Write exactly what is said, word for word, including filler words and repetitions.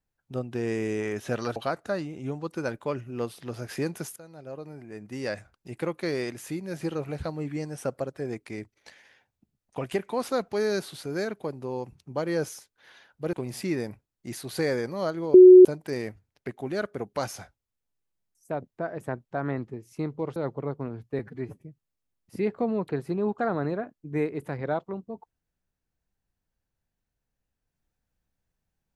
donde se relaciona fogata y, y un bote de alcohol. Los, los accidentes están a la orden del día. Y creo que el cine sí refleja muy bien esa parte de que cualquier cosa puede suceder cuando varias, varias coinciden y sucede, ¿no? Algo bastante peculiar, pero pasa. Exacta, exactamente, cien por ciento de acuerdo con usted, Cristian. Sí, es como que el cine busca la manera de exagerarlo un poco